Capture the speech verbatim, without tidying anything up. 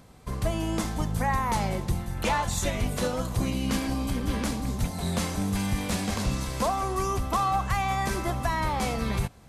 Think with pride, God save the Queen.